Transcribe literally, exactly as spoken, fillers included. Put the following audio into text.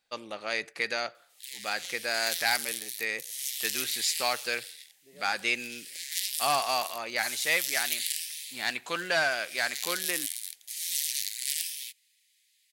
توصل لغاية كده، وبعد كده تعمل ت- تدوس ستارتر، بعدين اه اه اه يعني شايف يعني يعني كل يعني كل ال-